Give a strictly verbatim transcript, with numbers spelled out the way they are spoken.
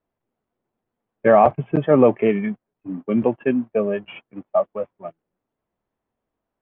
Their offices are located in Wimbledon Village in south-west London.